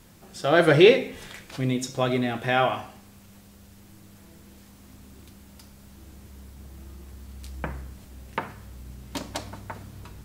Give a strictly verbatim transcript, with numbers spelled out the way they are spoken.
So over here, we need to plug in our power.